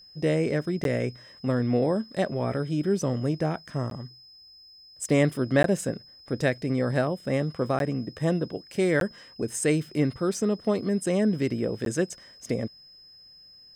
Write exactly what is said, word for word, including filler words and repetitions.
Day every day. Learn more at water heaters only dot com. Stanford Medicine, protecting your health and providing dependable care with safe in-person appointments and video visits. Stanford